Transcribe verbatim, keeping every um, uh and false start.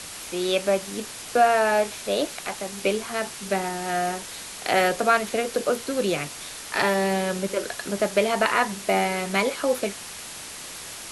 بجيب آه، الفراخ اتبلها ب آه، طبعا الفراخ بتبقى صدور يعني. آه، بتبقى متبلها بقى بملح وفلفل